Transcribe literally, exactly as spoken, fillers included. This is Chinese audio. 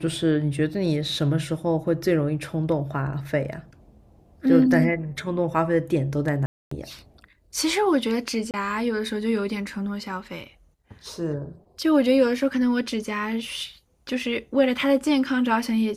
就是你觉得你什么时候会最容易冲动花费呀、啊？就大家你冲动花费的点都在哪里呀、啊？其实我觉得指甲有的时候就有点冲动消费。是。就我觉得有的时候可能我指甲就是为了它的健康着想，也